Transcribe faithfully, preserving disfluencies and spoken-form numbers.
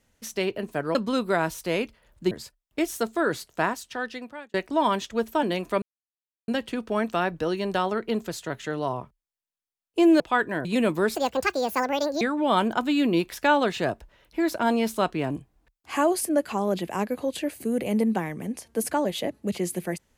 state and federal. The Bluegrass State, the, it's the first fast-charging project launched with funding from the two point five billion dollars infrastructure law. In the partner, University of Kentucky is celebrating year one of a unique scholarship. Here's Anya Slepian. Housed in the College of Agriculture, Food, and Environment, the scholarship, which is the first